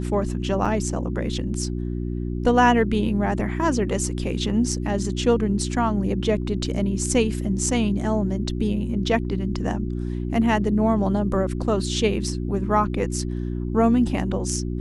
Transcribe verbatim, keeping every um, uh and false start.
fourth of July celebrations, the latter being rather hazardous occasions, as the children strongly objected to any safe and sane element being injected into them, and had the normal number of close shaves with rockets, Roman candles,